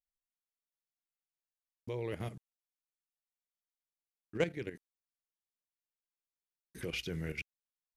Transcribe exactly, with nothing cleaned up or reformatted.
bowling hat regular customers